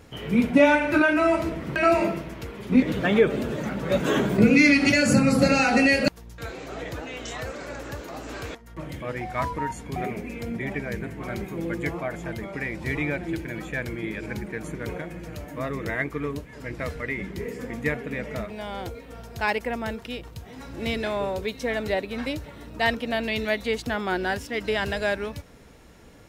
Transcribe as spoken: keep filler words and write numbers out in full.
విద్యార్థులను శృంగి విద్యా సంస్థల అధినేత और ఈ కార్పొరేట్ స్కూళ్లను నీట్గా ఎదుర్కొనేందుకు బడ్జెట్ పాఠశాల ఇప్పుడే జేడీ గారు చెప్పిన విషయాన్ని మీ అందరికీ తెలుసు కనుక వారు ర్యాంకులు వెంట పడి విద్యార్థుల యొక్క కార్యక్రమానికి నేను విచ్చేయడం జరిగింది. దానికి నన్ను ఇన్వైట్ చేసిన మా నర్సిరెడ్డి అన్నగారు,